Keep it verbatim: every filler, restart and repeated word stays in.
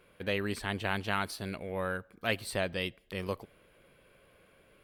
they re-sign John Johnson, or like you said, they, they look